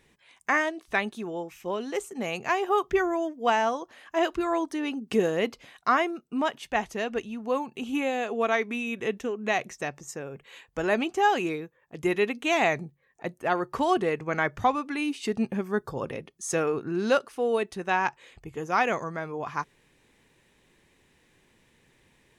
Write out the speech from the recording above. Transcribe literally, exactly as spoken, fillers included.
And thank you all for listening. I hope you're all well. I hope you're all doing good. I'm much better, but you won't hear what I mean until next episode. But let me tell you, I did it again. I, I recorded when I probably shouldn't have recorded. So look forward to that because I don't remember what happened.